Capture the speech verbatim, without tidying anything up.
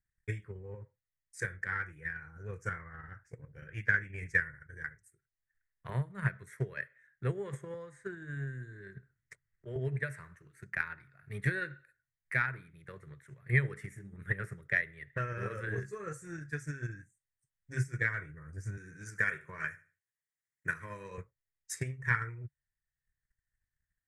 一锅像咖喱啊、肉燥啊什么的，意大利面酱啊那个样子。哦，那还不错哎。如果说是我我比较常煮的是咖喱啦，你觉得咖喱你都怎么煮啊？因为我其实没有什么概念。呃，我, 我做的是就是日式咖喱嘛，就是日式咖喱块，然后清汤